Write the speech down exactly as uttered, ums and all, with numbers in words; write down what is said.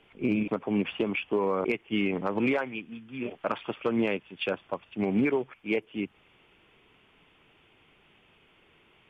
И напомню всем, что эти влияния ИГИЛ распространяются сейчас по всему миру, и эти